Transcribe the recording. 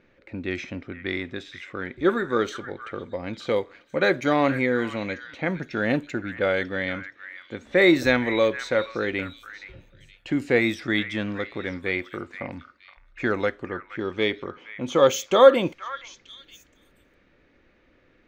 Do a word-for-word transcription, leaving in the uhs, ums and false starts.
conditions would be. This is for an irreversible turbine. So what I've drawn here is on a temperature entropy diagram, the phase envelope separating two-phase region, liquid and vapor, from pure liquid or pure vapor. And so our starting